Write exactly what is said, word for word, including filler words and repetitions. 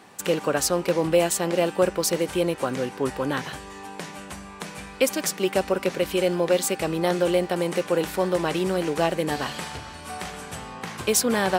que el corazón que bombea sangre al cuerpo se detiene cuando el pulpo nada. Esto explica por qué prefieren moverse caminando lentamente por el fondo marino en lugar de nadar. Es una adaptación